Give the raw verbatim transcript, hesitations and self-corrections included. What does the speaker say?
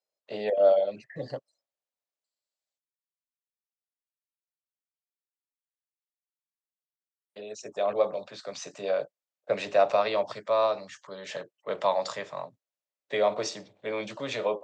Et heu et c'était inlouable en plus comme c'était, heu, comme j'étais à Paris en prépa, donc je pouvais j'avais je pouvais pas rentrer, enfin, c'était impossible. Mais donc du coup, j'ai rep